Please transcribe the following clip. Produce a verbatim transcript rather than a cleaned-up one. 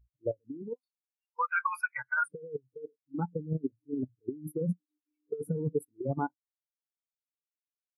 la tenemos. Otra cosa que acá se debe hacer, más que nada en las provincias, es algo que se llama